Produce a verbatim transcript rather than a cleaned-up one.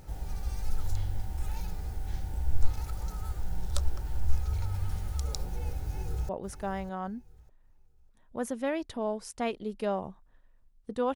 What was going on was a very tall, stately girl, the daughter